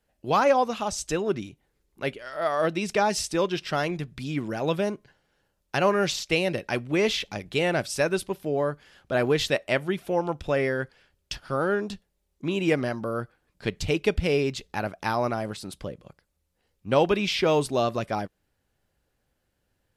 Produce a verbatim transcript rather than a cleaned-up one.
Why all the hostility? Like, are these guys still just trying to be relevant? I don't understand it. I wish, again, I've said this before, but I wish that every former player turned media member could take a page out of Allen Iverson's playbook. Nobody shows love like Iverson.